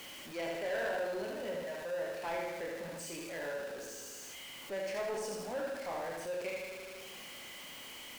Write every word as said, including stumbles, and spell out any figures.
Yet there are a limited number of high-frequency errors. The troublesome word cards, okay?